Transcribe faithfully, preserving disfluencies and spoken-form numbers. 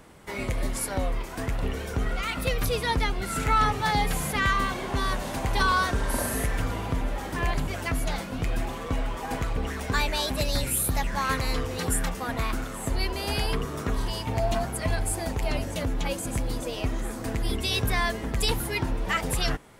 So, the activities I done was drama, samba, dance. I think that's it. I made an Easter bun and an Easter bonnet. Swimming, keyboards, and lots of going to places and museums. We did um, different activities.